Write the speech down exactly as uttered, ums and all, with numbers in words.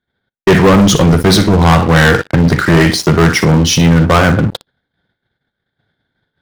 It runs on the physical hardware and creates the virtual machine environment.